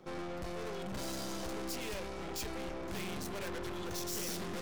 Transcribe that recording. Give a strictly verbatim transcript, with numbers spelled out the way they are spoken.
Chia, chippy, beans, whatever, delicious.